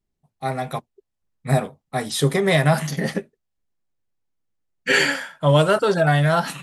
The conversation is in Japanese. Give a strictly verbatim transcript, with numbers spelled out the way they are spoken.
あ、なんか、なんやろ。あ、一生懸命やなってあ、わざとじゃないな。